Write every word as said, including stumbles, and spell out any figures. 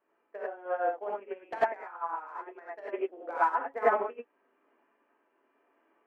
continuitatea alimentării cu gaz, de a vorbi